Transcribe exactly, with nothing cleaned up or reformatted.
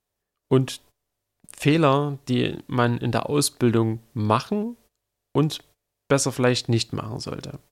Und Fehler, die man in der Ausbildung machen und besser vielleicht nicht machen sollte.